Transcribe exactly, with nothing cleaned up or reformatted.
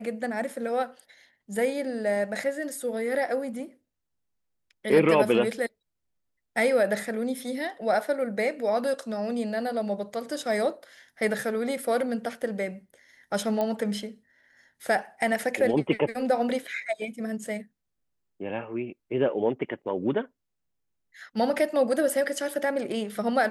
جدا، عارف اللي هو زي المخازن الصغيرة قوي دي ايه اللي بتبقى الرعب في ده؟ البيوت. ايوه، دخلوني فيها وقفلوا الباب وقعدوا يقنعوني ان انا لو ما بطلتش عياط هيدخلوا لي فار من تحت الباب عشان ماما تمشي. فانا فاكره ومامتي كانت اليوم ده عمري في حياتي ما هنساه. يا لهوي ايه ده، ومامتي كانت موجوده؟ ماما كانت موجوده بس هي ما كانتش عارفه تعمل ايه، فهم